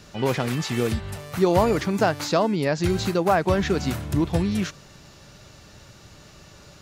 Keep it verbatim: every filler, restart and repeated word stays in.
网络上引起热议。有网友称赞小米 S U 七的外观设计如同艺术。